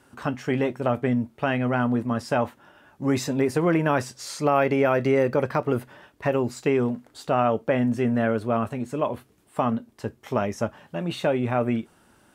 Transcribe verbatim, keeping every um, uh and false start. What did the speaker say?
country lick that I've been playing around with myself recently. It's a really nice slidey idea, got a couple of pedal steel style bends in there as well. I think it's a lot of fun to play. So let me show you how the